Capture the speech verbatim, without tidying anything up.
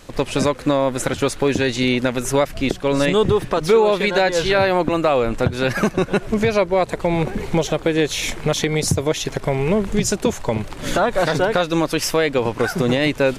To przez okno wystarczyło spojrzeć i nawet z ławki szkolnej było widać, ja ją oglądałem, także... Wieża była taką, można powiedzieć, w naszej miejscowości taką, no, wizytówką. Tak? Aż Ka- tak? Każdy ma coś swojego po prostu, nie? I te